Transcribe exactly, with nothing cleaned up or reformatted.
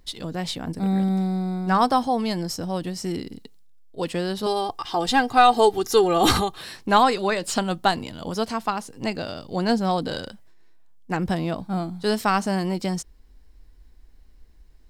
有在喜欢这个人、嗯、然后到后面的时候就是我觉得说好像快要 hold 不住了然后我也撑了半年了。我说他发生那个我那时候的男朋友、嗯、就是发生了那件事